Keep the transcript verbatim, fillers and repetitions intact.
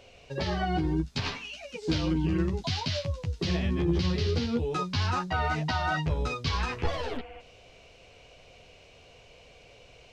So you can enjoy it too. Ah, eh, ah, oh.